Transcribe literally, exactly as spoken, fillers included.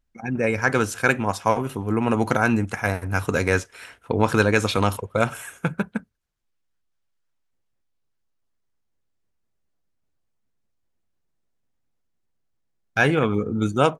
عندي اي حاجه بس خارج مع اصحابي، فبقول لهم انا بكره عندي امتحان هاخد اجازه، فاقوم واخد الاجازه عشان اخرج، فاهم؟ ايوه ب- بالظبط.